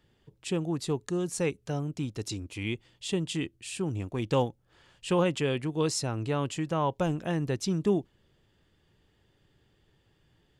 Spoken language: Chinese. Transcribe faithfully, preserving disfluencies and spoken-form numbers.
证物就搁在当地的警局，甚至数年未动。受害者如果想要知道办案的进度，